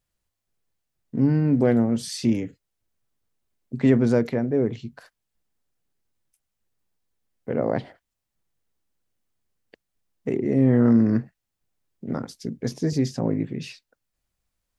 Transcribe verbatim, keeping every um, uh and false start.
Mm, bueno, sí, que yo pensaba que eran de Bélgica, pero bueno. Em, no, este, este sí está muy difícil.